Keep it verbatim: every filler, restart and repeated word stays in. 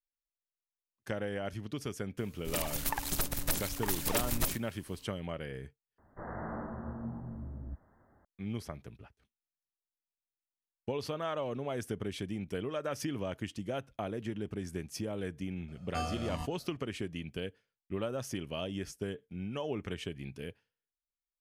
care ar fi putut să se întâmple la Castelul Bran și n-ar fi fost cea mai mare... Nu s-a întâmplat. Bolsonaro nu mai este președinte. Lula da Silva a câștigat alegerile prezidențiale din Brazilia. Fostul președinte, Lula da Silva, este noul președinte